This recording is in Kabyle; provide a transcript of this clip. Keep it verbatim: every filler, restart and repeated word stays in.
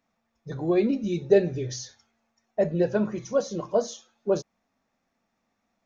Deg wayen i d-yeddan deg-s, ad naf amek yettwasenqes wazal.